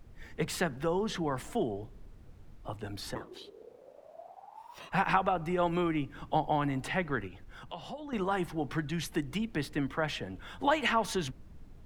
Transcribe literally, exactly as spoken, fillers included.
except those who are full of themselves. How about D L Moody on integrity? A holy life will produce the deepest impression. Lighthouses